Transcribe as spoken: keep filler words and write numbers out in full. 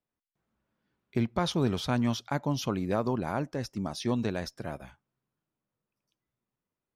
El paso de los años ha consolidado la alta estimación de La Estrada.